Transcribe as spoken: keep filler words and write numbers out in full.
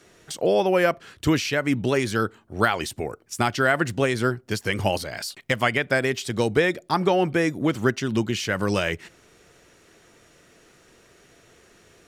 all the way up to a Chevy Blazer Rally Sport. It's not your average Blazer. This thing hauls ass. If I get that itch to go big, I'm going big with Richard Lucas Chevrolet.